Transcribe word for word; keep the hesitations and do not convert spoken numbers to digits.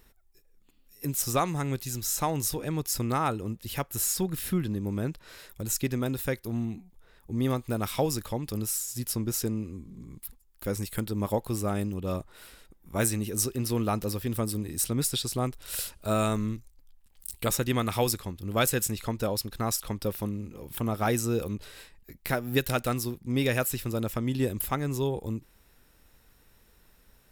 in Zusammenhang mit diesem Sound so emotional und ich habe das so gefühlt in dem Moment, weil es geht im Endeffekt um, um jemanden, der nach Hause kommt und es sieht so ein bisschen, ich weiß nicht, könnte Marokko sein oder weiß ich nicht, also in so ein Land, also auf jeden Fall so ein islamistisches Land, ähm, dass halt jemand nach Hause kommt und du weißt ja jetzt nicht, kommt er aus dem Knast, kommt er von, von einer Reise und wird halt dann so mega herzlich von seiner Familie empfangen so und